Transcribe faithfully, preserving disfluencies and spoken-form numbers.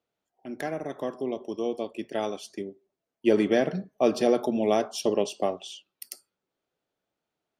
Encara recordo la pudor del quitrà a l'estiu, i a l'hivern el gel acumulat sobre els pals.